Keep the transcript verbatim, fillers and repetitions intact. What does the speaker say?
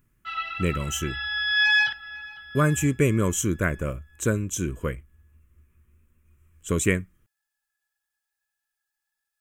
内容是湾区被谬世代的真智慧。首先，